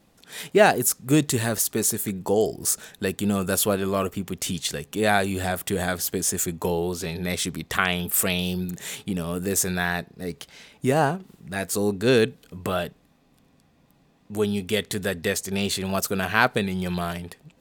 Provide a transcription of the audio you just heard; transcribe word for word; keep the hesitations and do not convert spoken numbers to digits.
Yeah, it's good to have specific goals. Like, you know, that's what a lot of people teach. Like, yeah, you have to have specific goals and there should be time frame, you know, this and that. Like, yeah, that's all good. But when you get to that destination, what's going to happen in your mind?